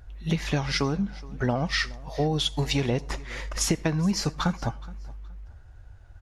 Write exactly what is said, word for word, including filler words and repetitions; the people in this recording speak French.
Les fleurs jaunes, blanches, roses ou violettes s'épanouissent au printemps.